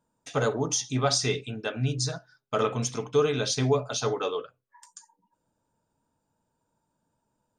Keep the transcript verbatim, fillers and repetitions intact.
danys pareguts i va ser indemnitza per la constructora i la seua asseguradora.